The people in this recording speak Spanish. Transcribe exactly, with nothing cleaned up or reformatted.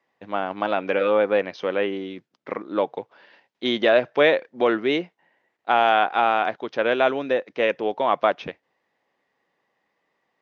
es más malandrero de Venezuela y r- loco. Y ya después volví a, a escuchar el álbum de, que tuvo con Apache.